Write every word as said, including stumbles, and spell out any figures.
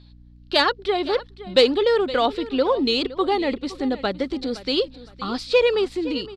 Cab driver Bengaluru ట్రాఫిక్లో నేర్పుగా నడిపిస్తున్న పద్ధతి చూస్తే ఆశ్చర్యమేసింది.